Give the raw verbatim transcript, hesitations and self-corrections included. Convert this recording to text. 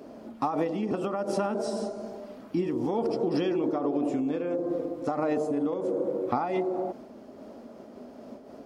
ավելի հզորացած իր ողջ ուժերն ու կարողությունները ծառայեցնելով հայ